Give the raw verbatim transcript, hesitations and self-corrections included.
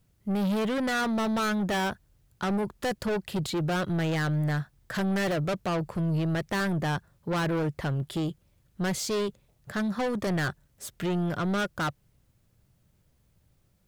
ꯅꯦꯍꯔꯨꯅ ꯃꯃꯥꯡꯗ ꯑꯃꯨꯛꯇ ꯊꯣꯛꯈꯤꯗ꯭ꯔꯤꯕ ꯃꯌꯥꯝꯅ ꯈꯪꯅꯔꯕ ꯄꯥꯎꯈꯨꯝꯒꯤ ꯃꯇꯥꯡꯗ ꯋꯥꯔꯣꯜ ꯊꯝꯈꯤ, ꯃꯁꯤ ꯈꯪꯍꯧꯗꯅ ꯁ꯭ꯄ꯭ꯔꯤꯡ ꯑꯃ ꯀꯥꯞ